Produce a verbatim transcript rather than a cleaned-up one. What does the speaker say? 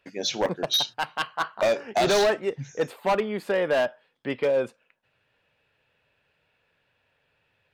against Rutgers. uh, you know what? It's funny you say that because